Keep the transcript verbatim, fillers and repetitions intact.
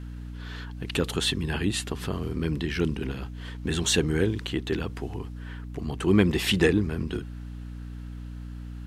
avec quatre séminaristes, enfin euh, même des jeunes de la maison Samuel qui étaient là pour, pour m'entourer, même des fidèles, même de